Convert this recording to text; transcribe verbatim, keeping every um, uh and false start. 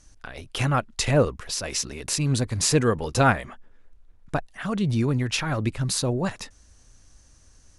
I cannot tell precisely. It seems a considerable time. But how did you and your child become so wet?